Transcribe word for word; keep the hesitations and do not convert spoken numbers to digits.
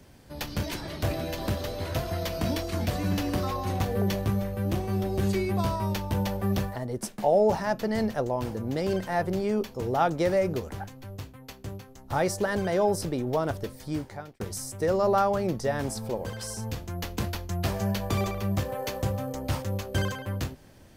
And it's all happening along the main avenue, Lagervegur. Iceland may also be one of the few countries still allowing dance floors.